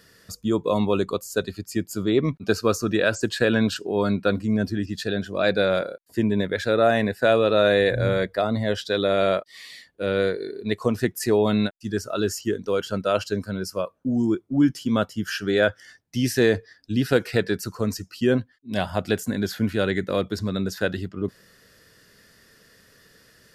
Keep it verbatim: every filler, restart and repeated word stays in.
aus Bio-Baumwolle G O T S-zertifiziert zu weben. Das war so die erste Challenge und dann ging natürlich die Challenge weiter. Finde eine Wäscherei, eine Färberei, äh, Garnhersteller, äh, eine Konfektion, die das alles hier in Deutschland darstellen können. Das war u- ultimativ schwer, diese Lieferkette zu konzipieren. Ja, hat letzten Endes fünf Jahre gedauert, bis man dann das fertige Produkt